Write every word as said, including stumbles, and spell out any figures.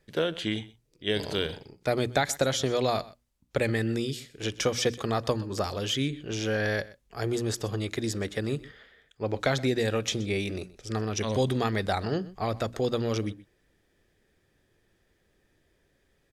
To či? Jak to je? Tam je tak strašne veľa premenných, že čo všetko na tom záleží, že aj my sme z toho niekedy zmetení, lebo každý jeden ročník je iný. To znamená, že ale... pôdu máme danú, ale tá pôda môže byť